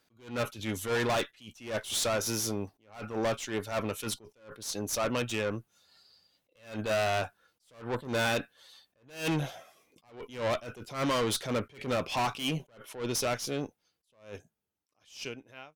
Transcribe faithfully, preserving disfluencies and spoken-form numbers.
good enough to do very light P T exercises, and you know, I had the luxury of having a physical therapist inside my gym, and uh, started working that. And then, I, you know, at the time I was kind of picking up hockey right before this accident, so I, I shouldn't have.